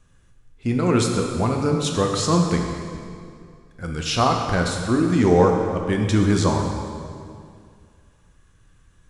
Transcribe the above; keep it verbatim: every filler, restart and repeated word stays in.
He noticed that one of them struck something, and the shot passed through the oar up into his arm.